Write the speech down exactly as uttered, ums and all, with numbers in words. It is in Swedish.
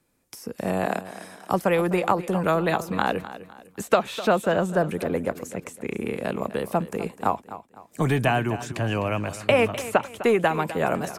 eh, allt vad det är. Och det är alltid den rörliga som är störst, så att säga. Så där brukar jag ligga på sextio eller vad blir femtio. Ja. Och det är där du också kan göra mest? Exakt, det är där man kan göra mest